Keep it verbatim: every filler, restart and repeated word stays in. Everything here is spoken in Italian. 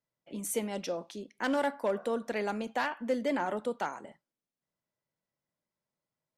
insieme a giochi, hanno raccolto oltre la metà del denaro totale.